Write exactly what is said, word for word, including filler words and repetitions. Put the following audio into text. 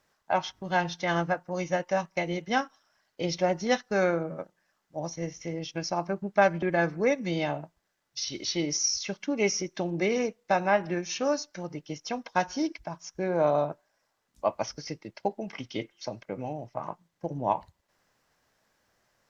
Alors, je pourrais acheter un vaporisateur qui allait bien. Et je dois dire que, bon, c'est, c'est, je me sens un peu coupable de l'avouer, mais euh, j'ai j'ai surtout laissé tomber pas mal de choses pour des questions pratiques parce que, euh, bah, parce que c'était trop compliqué, tout simplement, enfin, pour moi.